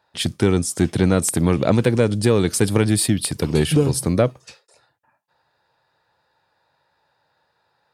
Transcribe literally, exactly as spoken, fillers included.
четырнадцатый, тринадцатый, может быть. А мы тогда делали, кстати, в Radio City тогда еще да. был стендап.